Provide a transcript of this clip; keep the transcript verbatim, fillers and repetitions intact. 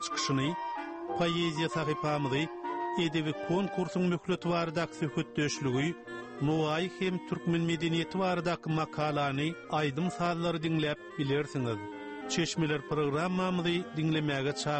çıkışını, poeziya sahipamyzy, edebi konkursyň möhleti bardak söhbetdeşligi, Nuway hem türkmen medeniyeti bardak makalany aýdym sazlary dinläp bilersiňiz. Çeşmeler programmamyzy dinlemäge